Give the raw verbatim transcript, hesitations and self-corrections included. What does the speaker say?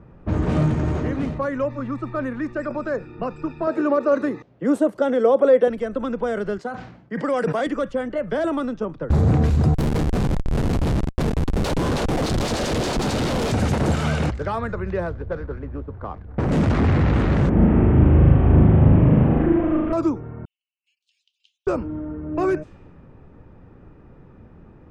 Evening five లోపు Yusuf Khan release చేయకపోతే మా తుపాకీలు మాట్లాడుతాయి. యూసుఫ్ ఖాన్ లోపలేయడానికి ఎంతమంది పోయారో తెలుసా? ఇప్పుడు వాడు బయటకు వచ్చాయంటే వేల మందిని చంపుతాడు. The government of India has decided to release Yusuf Khan. Radu, come, move it.